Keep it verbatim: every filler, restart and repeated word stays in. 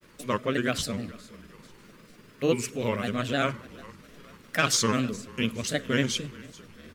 da coligação, todos poderão imaginar, caçando, em consequência,